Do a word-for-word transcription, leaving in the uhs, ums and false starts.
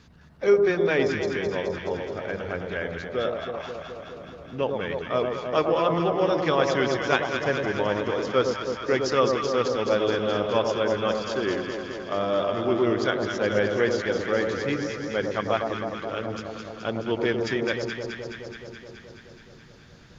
It would be amazing to see Nottingham in home games, but uh, not me. Uh, I'm not one of the guys who is exactly temporary minded. Got his first, Greg Searles got his first medal in uh, Barcelona in ninety-two. Uh, I mean, we, we were exactly the same age, raced together for ages. He's made a comeback and, and, and will be in the team next.